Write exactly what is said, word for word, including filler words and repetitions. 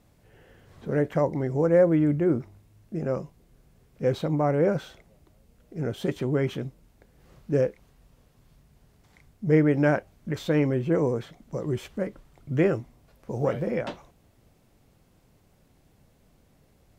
So they taught me, whatever you do, you know, there's somebody else in a situation that maybe not the same as yours, but respect them for what right. they are.